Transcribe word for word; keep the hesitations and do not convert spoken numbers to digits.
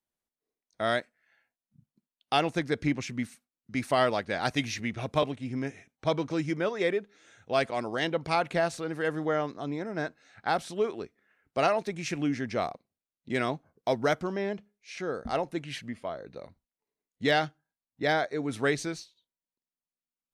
All right. I don't think that people should be be fired like that. I think you should be publicly humi- publicly humiliated, like on a random podcast and everywhere on, on the internet. Absolutely. But I don't think you should lose your job. You know, a reprimand. Sure. I don't think you should be fired though. Yeah. Yeah. It was racist.